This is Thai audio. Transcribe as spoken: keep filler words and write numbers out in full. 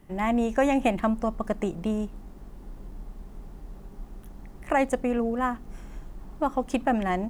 หน้านี้ก็ยังเห็นทำตัวปกติดีใครจะไปรู้ล่ะว่าเขาคิดแบบนั้น